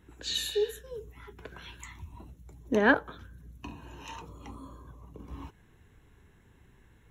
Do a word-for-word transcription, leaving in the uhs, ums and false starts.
Excuse me, wrap right on. Yeah.